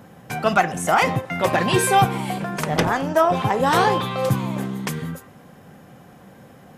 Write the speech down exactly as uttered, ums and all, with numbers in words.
Con permiso, ¿eh? Con permiso. Cerrando. Ay, ay.